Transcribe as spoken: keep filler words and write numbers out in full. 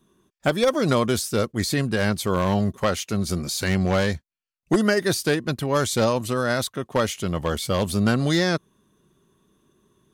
Have you ever noticed that we seem to answer our own questions in the same way? We make a statement to ourselves or ask a question of ourselves, and then we answer.